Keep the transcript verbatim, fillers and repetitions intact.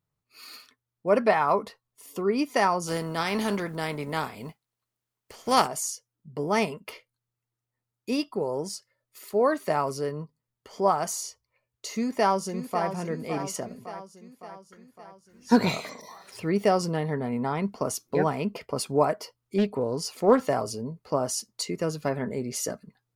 What about three thousand nine hundred ninety-nine plus blank equals four thousand plus two thousand five hundred eighty-seven? Okay. three thousand nine hundred ninety-nine plus blank yep. plus what equals four thousand plus two thousand five hundred eighty-seven?